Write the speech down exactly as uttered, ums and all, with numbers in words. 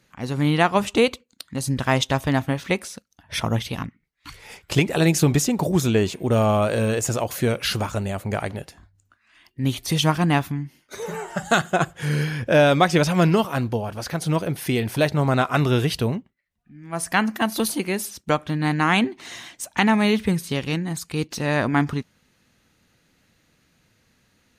Also wenn ihr darauf steht, das sind drei Staffeln auf Netflix, schaut euch die an. Klingt allerdings so ein bisschen gruselig, oder äh, ist das auch für schwache Nerven geeignet? Nichts für schwache Nerven. äh, Maxi, was haben wir noch an Bord? Was kannst du noch empfehlen? Vielleicht noch mal eine andere Richtung? Was ganz, ganz lustig ist, Brooklyn Nine-Nine, ist einer meiner Lieblingsserien. Es geht äh, um einen Polizisten.